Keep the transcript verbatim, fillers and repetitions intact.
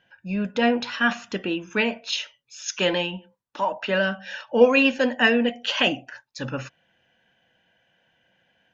You don't have to be rich, skinny, popular, or even own a cape to perform.